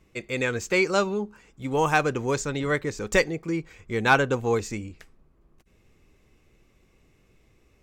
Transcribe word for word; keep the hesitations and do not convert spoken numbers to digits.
And, and on a state level, you won't have a divorce on your record. So technically, you're not a divorcee.